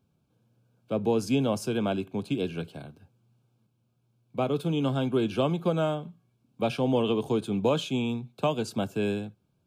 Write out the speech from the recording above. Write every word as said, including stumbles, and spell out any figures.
و بازی ناصر ملک مطیع اجرا کرده. براتون این آهنگ رو اجرا میکنم و شما مراقب خودتون باشین تا قسمت